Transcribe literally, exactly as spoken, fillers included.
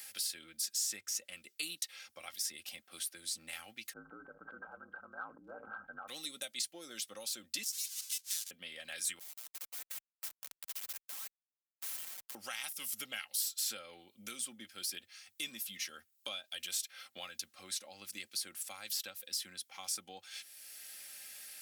episodes six and eight, but obviously I can't post those now because those episodes haven't come out yet. And not only would that be spoilers, but also Disney me, and as you Wrath of the Mouse. So those will be posted in the future, but I just wanted to post all of the episode five stuff as soon as possible.